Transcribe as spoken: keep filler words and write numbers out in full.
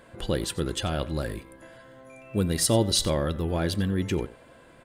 place where the child lay. When they saw the star, the wise men rejoiced.